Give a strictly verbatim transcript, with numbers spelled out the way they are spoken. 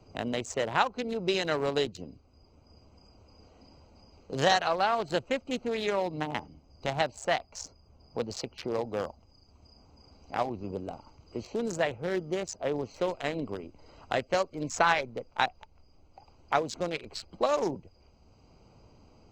And they said, how can you be in a religion that allows a fifty-three-year-old man to have sex with a six-year-old girl? A'udhu billah. As soon as I heard this, I was so angry. I felt inside that I, I was going to explode.